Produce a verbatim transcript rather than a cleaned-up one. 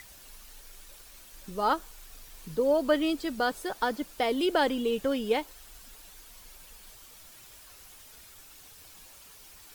वाह्! दो ब'रें च बस्स अज्ज पैह्ली बारी लेट होई ऐ।